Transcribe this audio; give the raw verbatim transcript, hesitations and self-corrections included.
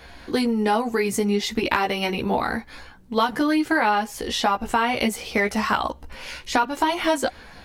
No reason you should be adding any more. Luckily for us, Shopify is here to help. Shopify has